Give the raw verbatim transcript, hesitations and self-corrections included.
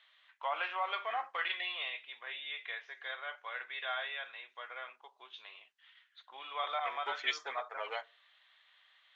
College वालों को ना पड़ी नहीं है कि भाई ये कैसे कर रहा है, पढ़ भी रहा है या नहीं पढ़ रहा है, उनको कुछ नहीं है। स्कूल वाला इनको हमारा जो फीस से मतलब है।